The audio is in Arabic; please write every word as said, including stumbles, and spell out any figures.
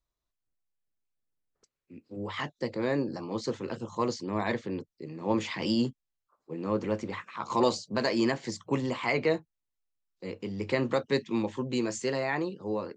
وحتى كمان لما وصل في الاخر خالص ان هو عارف ان ان هو مش حقيقي، وان هو دلوقتي بيح... خلاص بدأ ينفذ كل حاجه اللي كان براد بيت المفروض بيمثلها، يعني هو